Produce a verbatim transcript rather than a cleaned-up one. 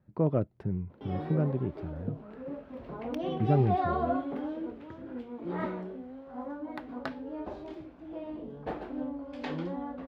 것 같은 그런 순간들이 있잖아요. 이 장면처럼.